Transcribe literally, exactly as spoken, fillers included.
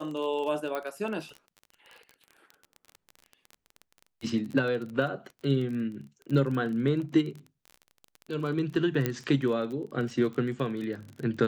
cuando vas de vacaciones? Sí, la verdad, em, normalmente, normalmente los viajes que yo hago han sido con mi familia. Entonces,